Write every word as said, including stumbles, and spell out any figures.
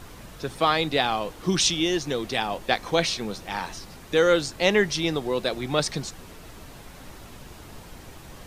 to find out who she is, no doubt, that question was asked. There is energy in the world that we must cons-